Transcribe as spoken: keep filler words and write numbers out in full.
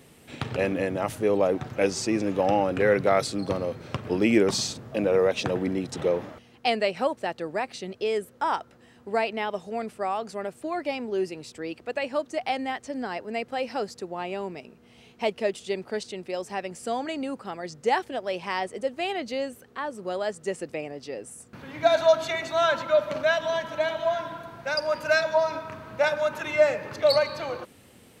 And, and I feel like as the season goes on, they're the guys who are going to lead us in the direction that we need to go. And they hope that direction is up. Right now, the Horned Frogs are on a four-game losing streak, but they hope to end that tonight when they play host to Wyoming. Head coach Jim Christian feels having so many newcomers definitely has its advantages as well as disadvantages. So you guys all change lines. You go from that line to that one, that one to that one, that one to the end. Let's go right to it.